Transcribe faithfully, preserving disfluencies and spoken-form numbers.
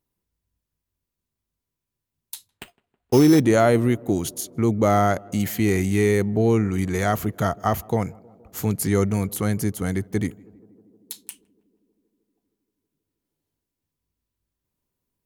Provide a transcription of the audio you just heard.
Orílẹ̀-èdè Ivory Coast ló gba ife ẹ̀yẹ bọ́ọ̀lù ilẹ̀ Áfíríkà AFCON fún ti ọdún twenty twenty-three.